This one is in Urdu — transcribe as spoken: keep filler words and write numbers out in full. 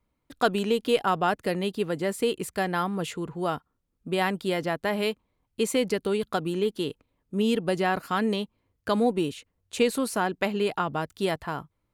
قبیلے کے آباد کرنے کی وجہ سے اس کا نام مشہور ہوا بیان کیا جاتا ہے اسے جتوئی قبیلے کے میر بجار خان نے کم و بیش چھ سو سال پہلے آباد کیا تھا ۔